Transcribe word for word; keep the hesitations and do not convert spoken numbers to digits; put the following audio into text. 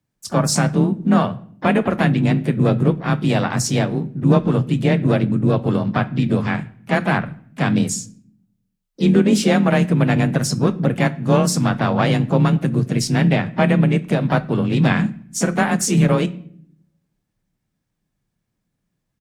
Skor satu nol pada pertandingan kedua grup A Piala Asia U dua puluh tiga dua ribu dua puluh empat di Doha, Qatar, Kamis. Indonesia meraih kemenangan tersebut berkat gol sematawayang Komang Teguh Trisnanda pada menit ke empat puluh lima, serta aksi heroik